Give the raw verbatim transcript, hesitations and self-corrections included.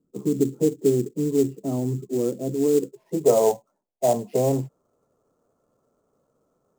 who depicted English elms were Edward Seago and James